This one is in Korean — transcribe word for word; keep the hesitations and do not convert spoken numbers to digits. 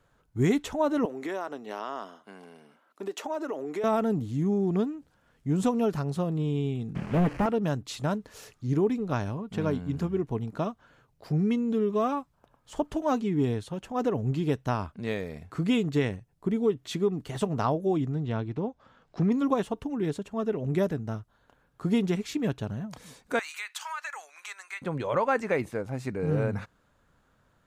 왜 청와대를 옮겨야 하느냐. 음. 근데 청와대를 옮겨야 하는 이유는 윤석열 당선인에 따르면 지난 일월인가요? 제가 음. 인터뷰를 보니까 국민들과 소통하기 위해서 청와대를 옮기겠다. 예. 그게 이제 그리고 지금 계속 나오고 있는 이야기도 국민들과의 소통을 위해서 청와대를 옮겨야 된다. 그게 이제 핵심이었잖아요. 그러니까 이게 청와대로 옮기는 게 좀 여러 가지가 있어요, 사실은. 음.